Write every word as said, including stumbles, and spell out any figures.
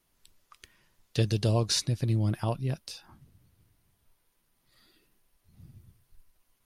Did the dog sniff anyone out yet?